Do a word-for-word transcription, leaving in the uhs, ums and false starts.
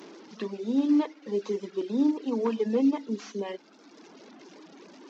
Ddwin d tedblin iwulmen n snat.